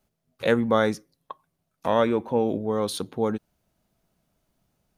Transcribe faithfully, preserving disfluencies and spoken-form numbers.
everybody's, all your Cold World supporters.